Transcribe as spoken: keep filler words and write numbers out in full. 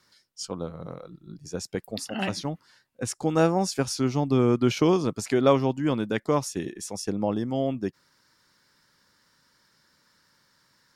sur le, les aspects concentration. Ouais. Est-ce qu'on avance vers ce genre de, de choses ? Parce que là, aujourd'hui, on est d'accord, c'est essentiellement les mondes, des